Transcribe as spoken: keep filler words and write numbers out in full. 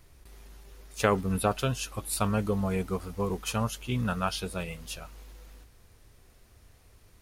Chciałbym zacząć od samego mojego wyboru książki na nasze zajęcia